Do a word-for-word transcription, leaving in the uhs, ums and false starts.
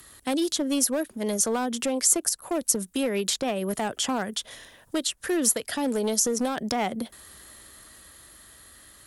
and each of these workmen is allowed to drink six quarts of beer each day without charge, which proves that kindliness is not dead.